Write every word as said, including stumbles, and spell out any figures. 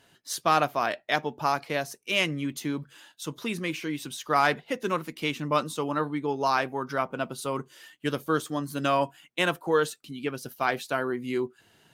Spotify, Apple Podcasts, and YouTube. So please make sure you subscribe, hit the notification button, so whenever we go live or drop an episode, you're the first ones to know. And of course, can you give us a five-star review?